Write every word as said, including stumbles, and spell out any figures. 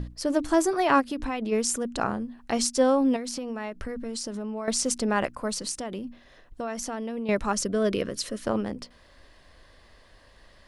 So the pleasantly occupied years slipped on, I still nursing my purpose of a more systematic course of study, though I saw no near possibility of its fulfillment.